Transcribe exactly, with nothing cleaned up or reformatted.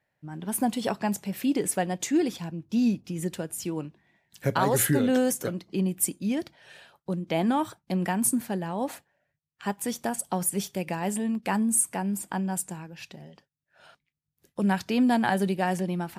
Was natürlich auch ganz perfide ist, weil natürlich haben die die Situation ausgelöst ja. und initiiert. Und dennoch im ganzen Verlauf hat sich das aus Sicht der Geiseln ganz, ganz anders dargestellt. Und nachdem dann also die Geiselnehmer